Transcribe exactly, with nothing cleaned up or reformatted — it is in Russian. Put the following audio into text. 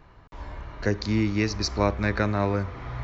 какие есть бесплатные каналы